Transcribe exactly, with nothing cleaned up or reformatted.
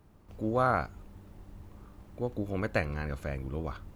กูว่ากูว่ากูคงไม่แต่งงานกับแฟนกูแล้ววะ